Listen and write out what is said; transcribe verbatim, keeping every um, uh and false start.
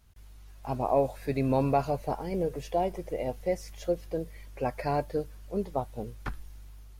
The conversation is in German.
Aber auch für die Mombacher Vereine gestaltete er Festschriften, Plakate und Wappen.